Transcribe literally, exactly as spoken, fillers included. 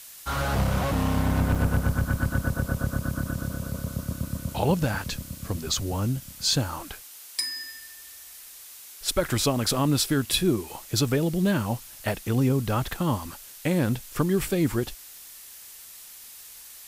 All of that from this one sound. Spectrasonic's Omnisphere two is available now at ilio dot com and from your favorite